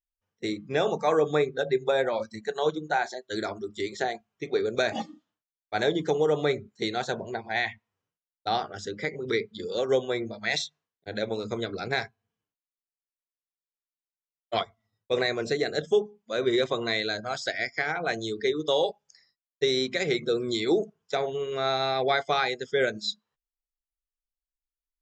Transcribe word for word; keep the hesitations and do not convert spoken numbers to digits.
Thì nếu mà có roaming đến điểm B rồi thì kết nối chúng ta sẽ tự động được chuyển sang thiết bị bên B. Và nếu như không có roaming thì nó sẽ vẫn nằm A. Đó là sự khác biệt giữa roaming và mesh, để mọi người không nhầm lẫn ha. Rồi, phần này mình sẽ dành ít phút bởi vì cái phần này là nó sẽ khá là nhiều cái yếu tố. Thì cái hiện tượng nhiễu trong uh, Wi-Fi interference